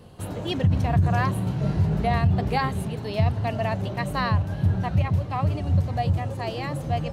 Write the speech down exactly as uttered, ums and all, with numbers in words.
Ini berbicara keras dan tegas gitu ya, bukan berarti kasar. Tapi aku tahu ini untuk kebaikan saya sebagai